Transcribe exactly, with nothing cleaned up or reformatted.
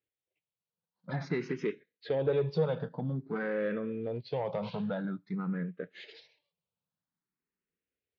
Eh sì, sì, sì, sono delle zone che comunque non, non sono tanto belle ultimamente.